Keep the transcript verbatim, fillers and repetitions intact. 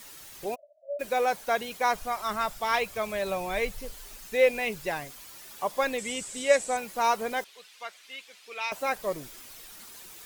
कोन गलत तरीका से अहाँ पाई कमेलहुँ अछि से नहीं जानि अपन वित्तीय संसाधनक उत्पत्तिक खुलासा करू।